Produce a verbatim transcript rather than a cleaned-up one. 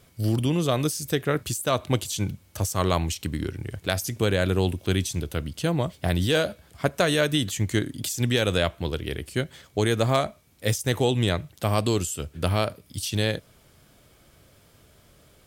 vurduğunuz anda sizi tekrar piste atmak için tasarlanmış gibi görünüyor. Lastik bariyerler oldukları için de tabii ki ama yani ya hatta ya değil çünkü ikisini bir arada yapmaları gerekiyor. Oraya daha esnek olmayan, daha doğrusu daha içine